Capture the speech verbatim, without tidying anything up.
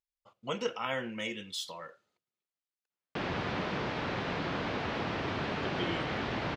When did Iron Maiden start?